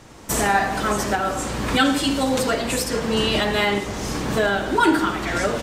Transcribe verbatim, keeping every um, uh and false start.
that comics about young people was what interested me, and then the one comic I wrote